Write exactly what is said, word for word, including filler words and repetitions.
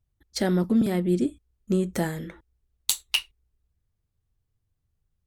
kya makumi abiri n'itaano.